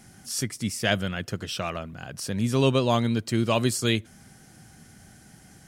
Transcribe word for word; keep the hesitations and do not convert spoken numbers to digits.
sixty-seven, I took a shot on Mads. And he's a little bit long in the tooth. Obviously,